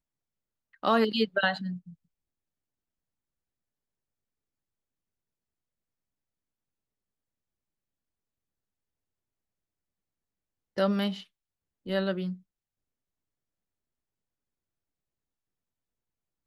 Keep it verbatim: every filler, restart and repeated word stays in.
اه يا ريت بقى عشان. طب ماشي، يلا بينا.